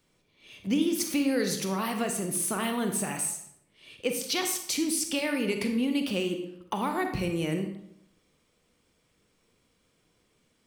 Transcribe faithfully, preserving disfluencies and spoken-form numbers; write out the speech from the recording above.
These fears drive us and silence us. It's just too scary to communicate our opinion.